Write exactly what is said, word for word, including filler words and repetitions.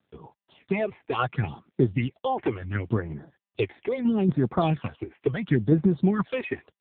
Stamps dot com is the ultimate no-brainer. It streamlines your processes to make your business more efficient.